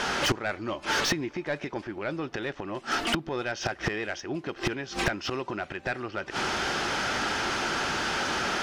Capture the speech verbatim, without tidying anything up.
Churrar no. Significa que configurando el teléfono tú podrás acceder a según qué opciones tan solo con apretar los laterales.